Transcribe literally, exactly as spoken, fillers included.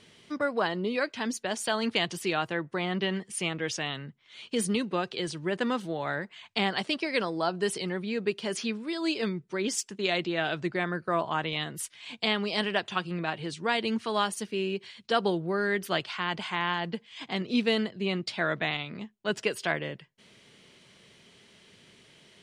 Number one, New York Times bestselling fantasy author Brandon Sanderson. His new book is Rhythm of War, and I think you're going to love this interview because he really embraced the idea of the Grammar Girl audience. And we ended up talking about his writing philosophy, double words like had had, and even the interrobang. Let's get started.